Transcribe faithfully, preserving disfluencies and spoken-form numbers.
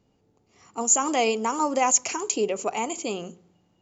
On Sunday, none of that's counted for anything.